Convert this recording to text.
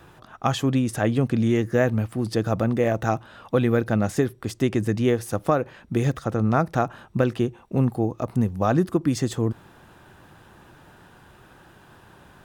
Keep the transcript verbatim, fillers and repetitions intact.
आशूरी ईसाइयों के लिए गैर महफूज जगह बन गया था। ओलिवर का न सिर्फ किश्ती के जरिए सफ़र बेहद ख़तरनाक था, बल्कि उनको अपने वालिद को पीछे छोड़